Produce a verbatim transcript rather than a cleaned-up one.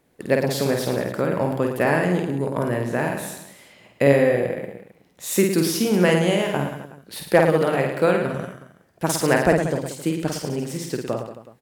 la consommation d'alcool en Bretagne ou en Alsace. Euh, c'est aussi une manière à se perdre dans l'alcool ben, parce qu'on n'a pas d'identité, parce qu'on n'existe pas.